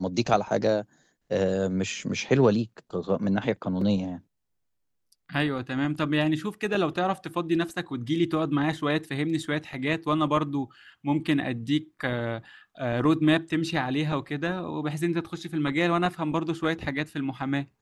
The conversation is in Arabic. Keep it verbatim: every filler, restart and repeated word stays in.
مضيك على حاجة آه، مش مش حلوة ليك كغ- من الناحية القانونية يعني. ايوه تمام. طب يعني شوف كده، لو تعرف تفضي نفسك وتجيلي تقعد معايا شويه تفهمني شويه حاجات، وانا برضو ممكن اديك آه، آه، رود ماب تمشي عليها وكده، وبحيث انت تخش في المجال وانا افهم برضو شويه حاجات في المحاماه.